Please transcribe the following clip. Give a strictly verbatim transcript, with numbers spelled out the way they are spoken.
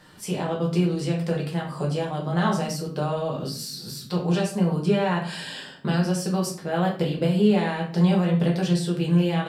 alebo tí ľudia, ktorí k nám chodia, lebo naozaj sú to, sú to úžasní ľudia a majú za sebou skvelé príbehy a to nehovorím preto, že sú vinní, ale